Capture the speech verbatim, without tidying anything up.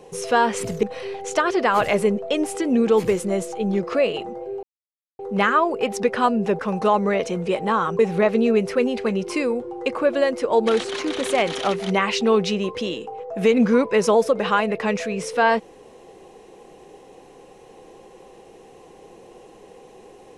first started out as an instant noodle business in Ukraine. Now it's become the conglomerate in Vietnam, with revenue in twenty twenty-two equivalent to almost two percent of national G D P. Vingroup is also behind the country's first